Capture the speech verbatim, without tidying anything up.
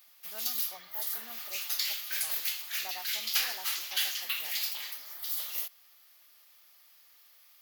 donen compte d'una empresa excepcional, la defensa de la ciutat assetjada.